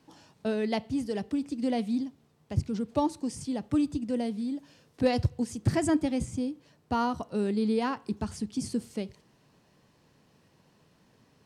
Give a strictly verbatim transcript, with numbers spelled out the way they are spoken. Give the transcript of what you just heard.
euh, la piste de la politique de la ville, parce que je pense qu'aussi la politique de la ville peut être aussi très intéressée par euh, l'E L E A et par ce qui se fait.